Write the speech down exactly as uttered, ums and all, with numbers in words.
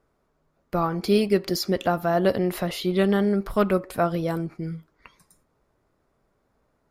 Bounty gibt es mittlerweile in verschiedenen Produktvarianten.